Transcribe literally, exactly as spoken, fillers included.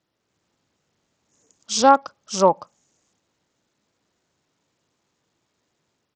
жак жок